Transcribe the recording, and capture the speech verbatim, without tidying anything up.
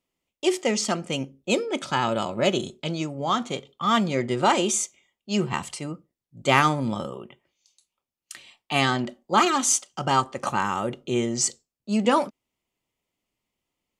If there's something in the cloud already and you want it on your device, you have to download. And last about the cloud is you don't